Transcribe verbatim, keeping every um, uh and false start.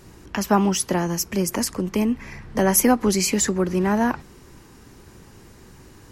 Es va mostrar després descontent de la seva posició subordinada